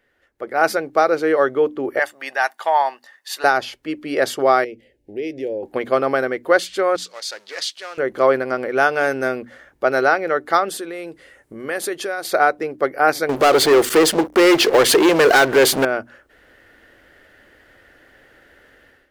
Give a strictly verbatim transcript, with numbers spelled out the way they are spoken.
Pag-asang para sa iyo or go to fb.com slash ppsy radio. Kung ikaw naman na may questions or suggestion or ikaw ay nangangailangan ng panalangin or counseling, message sa ating Pag-asang para sa iyo Facebook page or sa email address na